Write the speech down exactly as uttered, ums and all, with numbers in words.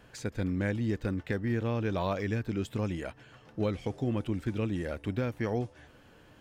مكسة مالية كبيرة للعائلات الأسترالية، والحكومة الفيدرالية تدافع